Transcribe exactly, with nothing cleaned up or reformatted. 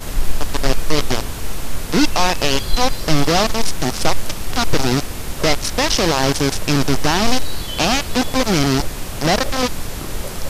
We are a health and wellness consulting company that specializes in designing and implementing medical